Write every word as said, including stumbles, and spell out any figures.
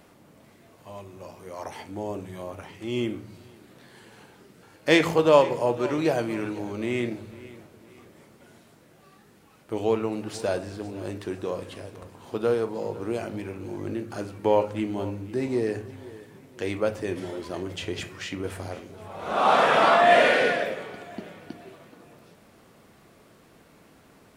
الله یا رحمان یا رحیم. ای خدا به آبروی امیرالمومنین، به قول اون دوست عزیزمون اینطوری دعا کرد، خدایا به آبروی امیرالمومنین از باقی مانده غیبت امام زمان چشم پوشی بفرما.